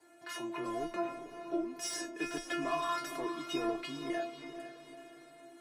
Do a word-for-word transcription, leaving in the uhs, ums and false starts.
vom Glauben und über die Macht von Ideologien.